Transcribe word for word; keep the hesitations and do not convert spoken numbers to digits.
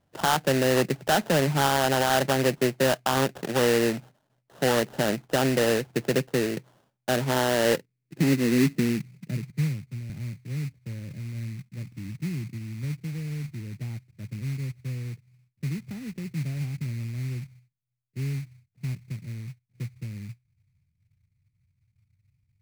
popular discussion how in a lot of languages there aren't words for transgender specifically, and how conversations that experience and there aren't words for it, and then what do you do? Do you make a word? Do you adopt like an English word? So these conversations are happening, and language is constantly shifting